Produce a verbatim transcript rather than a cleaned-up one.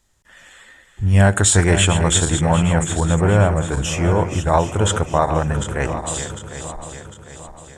N'hi ha que segueixen la cerimònia fúnebre amb atenció i d'altres que parlen entre ells.